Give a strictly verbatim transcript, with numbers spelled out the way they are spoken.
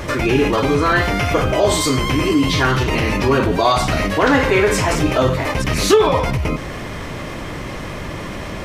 creative level design, but also some really challenging and enjoyable boss fights. One of my favorites has to be Okaz. So